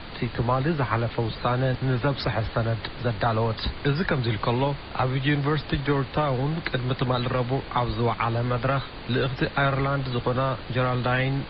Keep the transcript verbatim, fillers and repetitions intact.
ትማሊ ዝሓለፈ ውሳነ ንዘብጽሕ ሰነድ ዘዳለወት እዚ ከም ዝልከሎ ኣብ ዩኒቨርሲቲ ጆርጅታውን ቅድሚ ትማሊ ረቡዕ ኣብ ዝወዓለ መድረኽ ልእኽቲ ኣየርላንድ ዝኾና ጀራልዳይን